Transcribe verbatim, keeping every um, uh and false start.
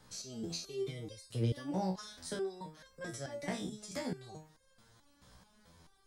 支援しているんですけれども、そのまずはだいいちだんの